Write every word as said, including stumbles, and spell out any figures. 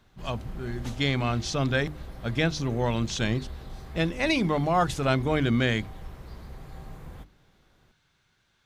of the game on Sunday against the New Orleans Saints. And any remarks that I'm going to make